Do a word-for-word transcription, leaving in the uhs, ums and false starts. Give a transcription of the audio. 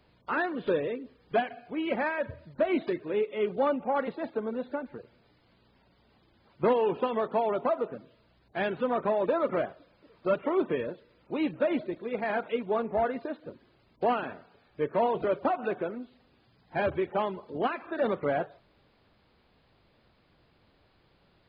I'm saying that we have basically a one-party system in this country. Though some are called Republicans and some are called Democrats, the truth is we basically have a one-party system. Why? Because the Republicans have become like the Democrats